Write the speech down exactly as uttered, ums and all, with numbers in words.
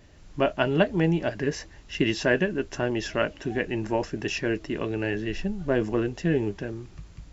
but unlike many others she decided the time is ripe to get involved with the charity organisation by volunteering with them